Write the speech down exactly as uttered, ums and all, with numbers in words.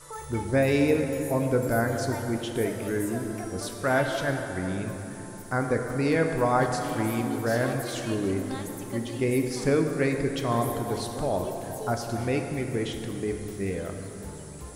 The vale on the banks of which they grew was fresh and green, and a clear bright stream ran through it, which gave so great a charm to the spot as to make me wish to live there.